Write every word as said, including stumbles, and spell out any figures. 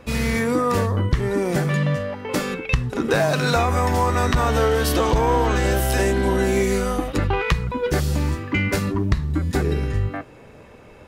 You, yeah. That loving one another is the only thing real.